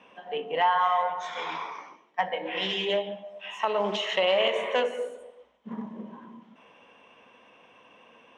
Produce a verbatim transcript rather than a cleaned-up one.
playground, academia, salão de festas.